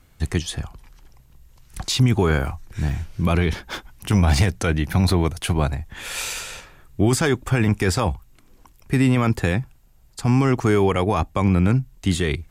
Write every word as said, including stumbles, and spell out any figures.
제껴주세요. 침이 고여요. 네, 말을 좀 많이 했더니 평소보다 초반에. 오사육팔님께서 피디님한테 선물 구해오라고 압박 넣는 디제이